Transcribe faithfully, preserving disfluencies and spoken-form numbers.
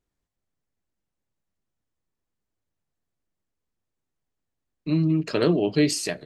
嗯，可能我会想